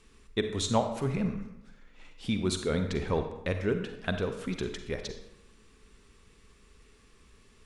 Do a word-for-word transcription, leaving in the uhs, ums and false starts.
It was not for him. He was going to help Edred and Elfrida to get it.